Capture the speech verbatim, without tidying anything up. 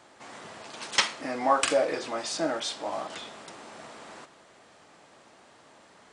and mark that as my center spot.